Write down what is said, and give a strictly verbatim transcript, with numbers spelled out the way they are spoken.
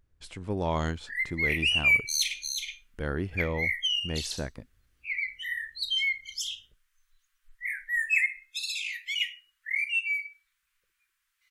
Mister Villars to Lady Howard. Berry Hill, May second.